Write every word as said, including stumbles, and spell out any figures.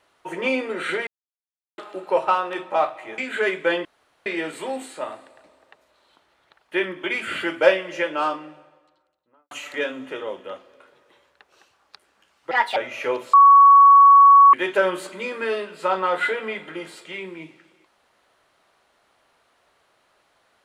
W nim żyje ukochany papież. Bliżej będzie Jezusa, tym bliższy będzie nam święty rodak. Bracia i siostry, gdy tęsknimy za naszymi bliskimi,